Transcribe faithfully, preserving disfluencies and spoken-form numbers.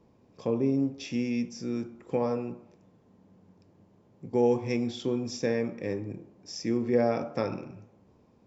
Colin Qi Zhe Quan Goh Heng Soon Sam and Sylvia Tan